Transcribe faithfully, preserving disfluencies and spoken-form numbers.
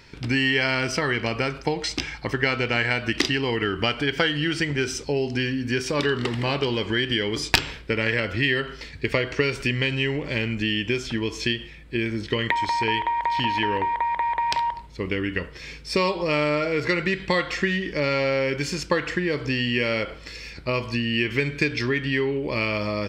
The uh, sorry about that, folks. I forgot that I had the keyloader. But if I'm using this old, the, this other model of radios that I have here, if I press the menu and the this, you will see it is going to say key zero. So there we go. So uh, it's going to be part three. Uh, this is part three of the uh, of the vintage radio uh,